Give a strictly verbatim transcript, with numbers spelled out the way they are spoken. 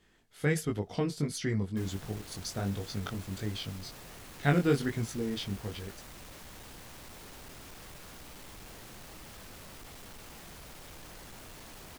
Faced with a constant stream of news reports of standoffs and confrontations, Canada's Reconciliation Project